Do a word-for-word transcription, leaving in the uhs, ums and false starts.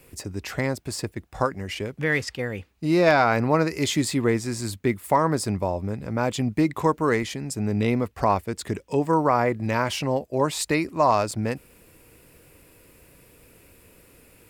to the Trans-Pacific Partnership. Very scary. Yeah, and one of the issues he raises is Big Pharma's involvement. Imagine big corporations in the name of profits could override national or state laws meant